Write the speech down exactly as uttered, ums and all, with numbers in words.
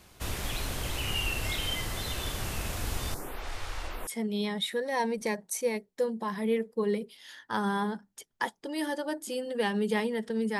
আচ্ছা নিয়ে আসলে আমি যাচ্ছি একদম পাহাড়ের কোলে। আহ আর তুমি হয়তোবা চিনবে, আমি জানি না তুমি